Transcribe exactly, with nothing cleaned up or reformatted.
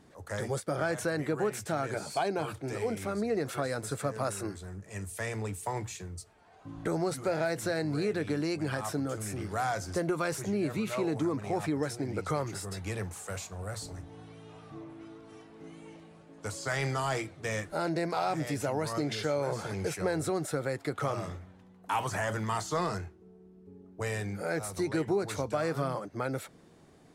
Du musst bereit sein, Geburtstage, Weihnachten und Familienfeiern zu verpassen. Du musst bereit sein, jede Gelegenheit zu nutzen, denn du weißt nie, wie viele du im Profi-Wrestling bekommst. An dem Abend dieser Wrestling-Show ist mein Sohn zur Welt gekommen. Als die Geburt vorbei war und meine